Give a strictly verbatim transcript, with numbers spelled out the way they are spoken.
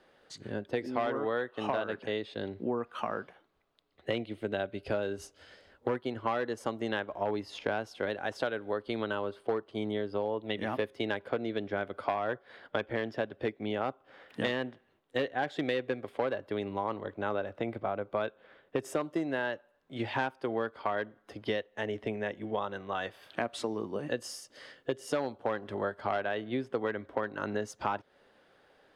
Yeah, it takes hard work, work and hard. dedication. Work hard. Thank you for that, because working hard is something I've always stressed, right? I started working when I was fourteen years old, maybe yep. fifteen. I couldn't even drive a car. My parents had to pick me up. Yep. And it actually may have been before that, doing lawn work, now that I think about it. But it's something that you have to work hard to get anything that you want in life. Absolutely. It's it's so important to work hard. I use the word important on this podcast.